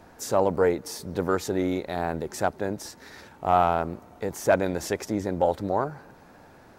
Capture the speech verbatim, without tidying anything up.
celebrates diversity and acceptance. Um, it's set in the sixties in Baltimore.